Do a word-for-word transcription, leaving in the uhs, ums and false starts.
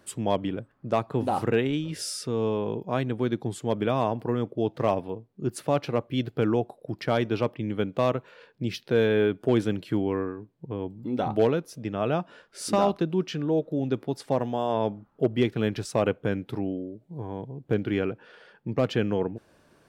consumabile. Dacă da. vrei să ai nevoie de consumabile, a, am probleme cu o travă, îți faci rapid pe loc cu ce ai deja prin inventar niște poison cure uh, da. bullets din alea, sau da. te duci în locul unde poți farma obiectele necesare pentru, uh, pentru ele. Îmi place enorm.